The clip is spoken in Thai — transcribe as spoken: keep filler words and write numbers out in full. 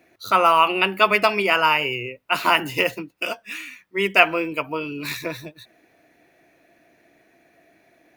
ขอร้องงั้นก็ไม่ต้องมีอะไรอาหารเย็นมีแต่มึงกับมึง